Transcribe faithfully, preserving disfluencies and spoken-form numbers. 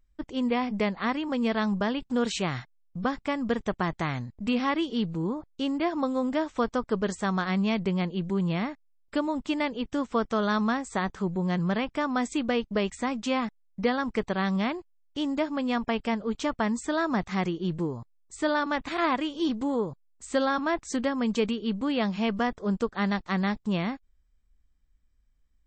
Indah dan Ari menyerang balik Nursyah. Bahkan bertepatan di Hari Ibu, Indah mengunggah foto kebersamaannya dengan ibunya. Kemungkinan itu foto lama saat hubungan mereka masih baik-baik saja. Dalam keterangan, Indah menyampaikan ucapan Selamat Hari Ibu. Selamat Hari Ibu. Selamat sudah menjadi ibu yang hebat untuk anak-anaknya.